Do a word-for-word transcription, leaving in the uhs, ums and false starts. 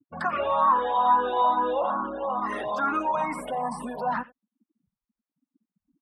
Through the wastelands we were